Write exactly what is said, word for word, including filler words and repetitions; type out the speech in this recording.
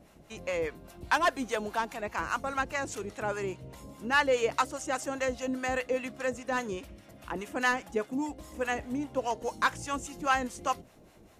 eh anga bije mun kan kene kan ambalma ken sori Traoré nale ye association des jeunes maires élus président ni ani fana jekulu fana min to ko action citoyenne stop